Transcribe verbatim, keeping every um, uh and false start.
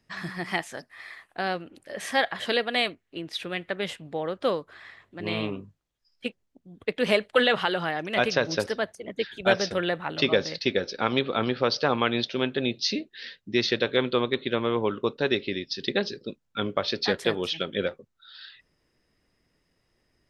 হ্যাঁ স্যার। আম, স্যার আসলে মানে ইনস্ট্রুমেন্টটা বেশ বড় তো, মানে হুম। ঠিক একটু হেল্প করলে ভালো হয়, আমি না ঠিক আচ্ছা আচ্ছা বুঝতে আচ্ছা। পারছি না যে কিভাবে আচ্ছা, ধরলে ভালো ঠিক হবে। আছে ঠিক আছে, আমি আমি ফার্স্টে আমার ইনস্ট্রুমেন্টটা নিচ্ছি, দিয়ে সেটাকে আমি তোমাকে কিরকম ভাবে হোল্ড করতে হয় দেখিয়ে দিচ্ছি, ঠিক আছে? তো আমি পাশের আচ্ছা চেয়ারটা আচ্ছা। বসলাম, এ দেখো।